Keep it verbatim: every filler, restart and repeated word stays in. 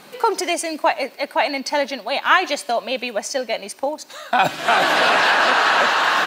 You come to this in quite a, a, quite an intelligent way. I just thought maybe we're still getting his post.